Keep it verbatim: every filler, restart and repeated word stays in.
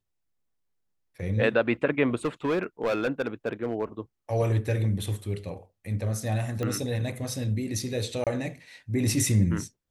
إيه فاهمني؟ ده بيترجم بسوفت وير ولا انت اللي بتترجمه برضه؟ هو اللي بيترجم بسوفت وير طبعا. انت مثلا يعني انت مثلا هناك مثلا البي ال سي اللي هيشتغل هناك بي ال سي سيمنز.